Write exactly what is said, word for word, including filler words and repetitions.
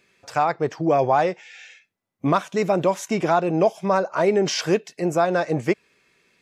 Vertrag mit Huawei. Macht Lewandowski gerade noch mal einen Schritt in seiner Entwicklung?